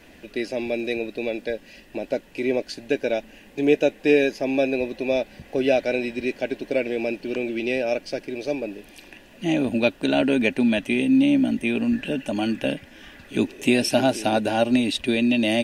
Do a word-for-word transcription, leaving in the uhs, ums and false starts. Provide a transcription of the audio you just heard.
ඒ සම්බන්ධයෙන් ඔබතුමන්ට මතක් කිරීමක් සිදු කරා. ඉතින් මේ தත්ත්වය සම්බන්ධයෙන් ඔබතුමා කොයි ආකාරයෙන් ඉදිරියට කටයුතු කරන්නේ මේ මන්ත්‍රීවරුන්ගේ විනය ආරක්ෂා කිරීම සම්බන්ධයෙන්? නෑ හුඟක් වෙලාවට ගැටුම් ඇති වෙන්නේ මන්ත්‍රීවරුන්ට Tamanට යුක්තිය සහ සාධාරණීය ඉෂ්ට වෙන්නේ නැහැ